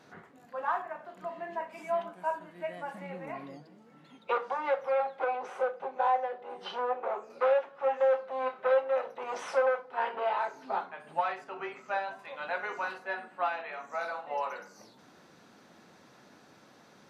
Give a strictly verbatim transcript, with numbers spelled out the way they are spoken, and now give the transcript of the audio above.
والعذراء بتطلب منا كل يوم نصلي ثلاث مسابح. E Dio volta in settimana digiuno mercoledì, venerdì solo pane e acqua. And twice a week fasting on every Wednesday and Friday on bread and water.